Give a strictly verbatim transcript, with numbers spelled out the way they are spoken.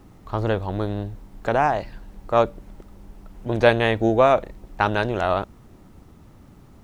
ความสำเร็จของมึงก็ได้ก็มึงจะไงกูก็ตามนั้นอยู่แล้วอะ